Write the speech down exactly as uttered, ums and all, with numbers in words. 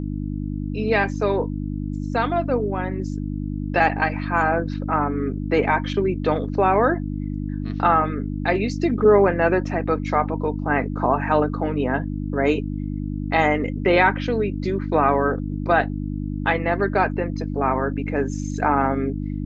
Yeah, so some of the ones that I have, um, they actually don't flower. Hmm. Um, I used to grow another type of tropical plant called heliconia, right? And they actually do flower, but I never got them to flower because um,